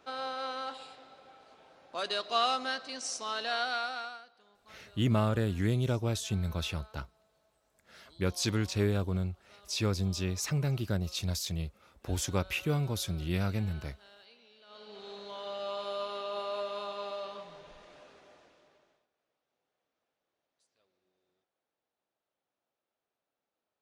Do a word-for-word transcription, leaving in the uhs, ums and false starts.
이 마을의 유행이라고 할 수 있는 것이었다. 몇 집을 제외하고는 지어진 지 상당 기간이 지났으니 보수가 필요한 것은 이해하겠는데